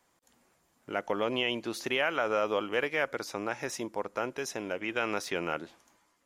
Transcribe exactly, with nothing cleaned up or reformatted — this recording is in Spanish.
La colonia industrial ha dado albergue a personajes importantes en la vida nacional.